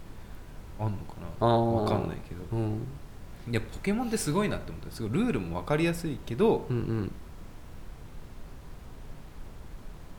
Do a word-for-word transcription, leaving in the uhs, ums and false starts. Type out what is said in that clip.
あんのかな、分かんないけど、うん、いやポケモンってすごいなって思った。すごいルールも分かりやすいけど、うんうん、